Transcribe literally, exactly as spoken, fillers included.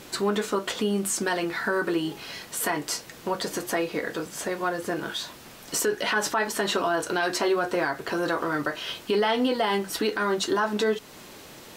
It's a wonderful, clean smelling, herbally scent. What does it say here? Does it say what is in it? So it has five essential oils, and I'll tell you what they are because I don't remember. Ylang ylang, sweet orange, lavender,